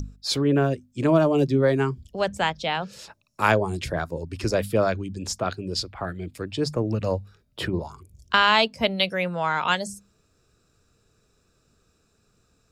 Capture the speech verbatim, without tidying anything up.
Serena, you know what I want to do right now? What's that, Joe? I want to travel because I feel like we've been stuck in this apartment for just a little too long. I couldn't agree more. Honestly.